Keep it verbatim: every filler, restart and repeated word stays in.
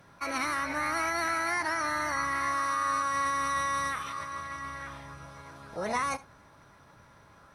ولا